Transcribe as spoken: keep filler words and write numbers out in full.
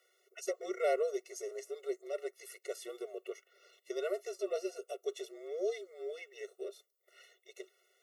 Es muy raro de que se necesite una rectificación de motor. Generalmente esto lo haces a coches muy, muy viejos y que